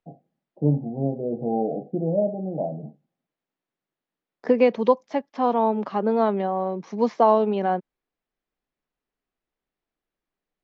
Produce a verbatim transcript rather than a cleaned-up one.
그런 부분에 대해서 어필을 해야 되는 거 아니야? 그게 도덕책처럼 가능하면 부부싸움이란